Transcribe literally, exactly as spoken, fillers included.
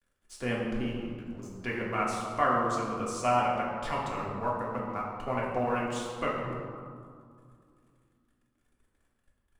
Stampede was digging my spurs into the side of the counter and working with my twenty-four inch spoon.